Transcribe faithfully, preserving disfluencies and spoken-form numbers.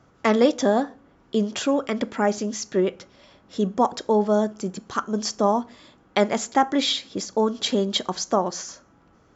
And later, in true enterprising spirit, he bought over the department store and established his own chain of stores.